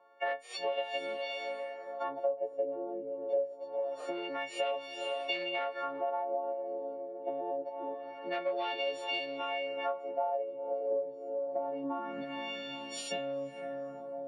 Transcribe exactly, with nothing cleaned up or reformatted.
Number one is in my